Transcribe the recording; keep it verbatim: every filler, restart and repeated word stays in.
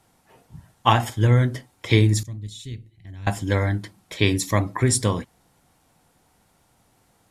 I've learned things from the ship and I've learned things from Crystal.